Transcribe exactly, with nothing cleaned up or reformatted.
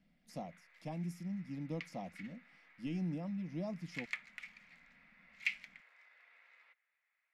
saat kendisinin yirmi dört saatini yayınlayan bir reality show.